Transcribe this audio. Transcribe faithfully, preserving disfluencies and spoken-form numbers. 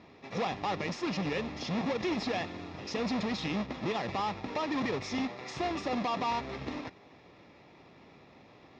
换二百四十元提货定券，详情垂询零二八八六六七三三八八。